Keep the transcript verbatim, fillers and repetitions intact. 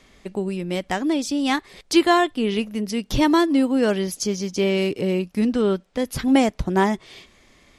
고유메 당내신야 지가기 릭든주 케만 누구요르스 제제 균도 더 창매 도난